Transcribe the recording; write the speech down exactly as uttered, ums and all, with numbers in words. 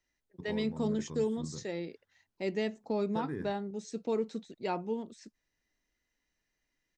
bu Demin hormonlar konuştuğumuz konusunda. şey hedef koymak. Tabii. Ben bu sporu tut ya bu